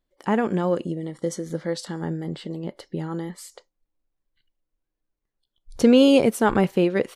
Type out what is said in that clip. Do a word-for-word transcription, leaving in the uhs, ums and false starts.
I don't know even if this is the first time I'm mentioning it, to be honest. To me, it's not my favorite